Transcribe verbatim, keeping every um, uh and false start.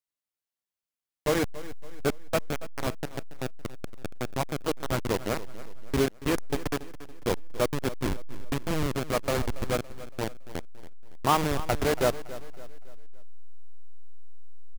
To jest, to jest, to jest, to jest taki na drogę, który jest mamy agregat